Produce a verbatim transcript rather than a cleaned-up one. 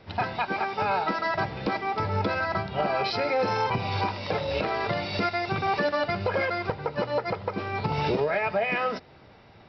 uh, sing it. Grab hands.